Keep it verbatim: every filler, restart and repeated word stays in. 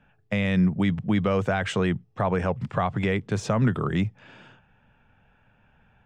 and we we both actually probably helped propagate to some degree.